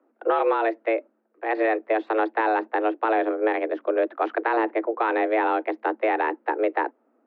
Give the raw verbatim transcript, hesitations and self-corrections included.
normaalisti presidentti, jos sanoisi tällaista, niin olisi paljon isompi merkitys kuin nyt, koska tällä hetkellä kukaan ei vielä oikeastaan tiedä, että mitä